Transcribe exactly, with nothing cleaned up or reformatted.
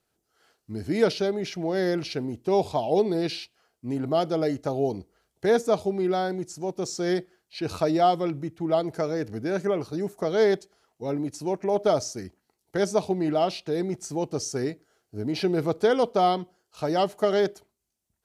מביא השם משמואל שמתוך העונש נלמד על היתרון. פסח ומילה הם מצוות עשה שחייב על ביטולן כרת. בדרך כלל חיוב כרת הוא על מצוות לא תעשה. פסח ומילה שתיהם מצוות עשה, ומי שמבטל אותם חייב כרת.